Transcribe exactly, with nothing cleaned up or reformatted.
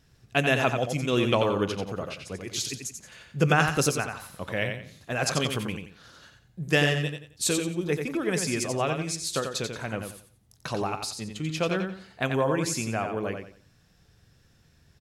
and then have multi-million dollar original productions. Like it just it's, the math doesn't math, okay? And that's coming from me. Then, so what I think we're going to see is a lot of these start to kind of collapse into each other, and we're already seeing that. We're like,